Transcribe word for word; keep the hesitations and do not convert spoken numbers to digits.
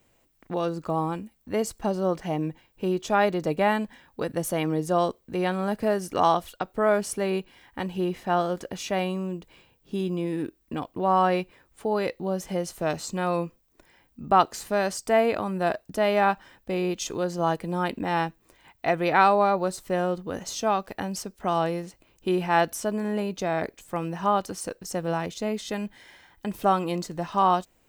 was gone. This puzzled him. He tried it again, with the same result. The onlookers laughed uproariously, and he felt ashamed, he knew not why, for it was his first snow. Buck's first day on the Daya beach was like a nightmare. Every hour was filled with shock and surprise. He had suddenly jerked from the heart of civilization and flung into the heart